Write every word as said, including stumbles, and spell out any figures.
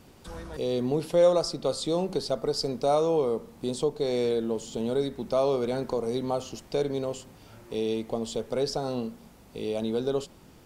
Eh, muy feo la situación que se ha presentado. Eh, pienso que los señores diputados deberían corregir más sus términos eh, cuando se expresan eh, a nivel de los...